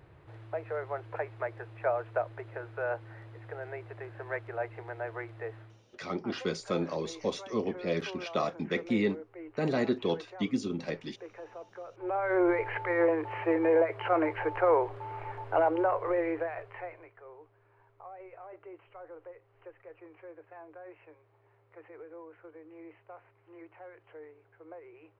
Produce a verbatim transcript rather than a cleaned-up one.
Make sure everyone's pacemaker's charged up because uh, it's going to need to do some regulating when they read this. Krankenschwestern aus osteuropäischen Staaten weggehen, dann leidet dort die Gesundheitliche. Because it was all sort of new stuff, new territory for me.